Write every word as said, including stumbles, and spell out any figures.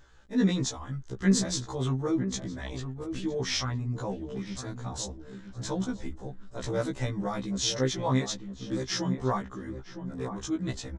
In the meantime, the princess had caused a robe to be made of pure shining gold leading to her castle, and told her people that whoever came riding straight along it would be the true bridegroom, and they were to admit him.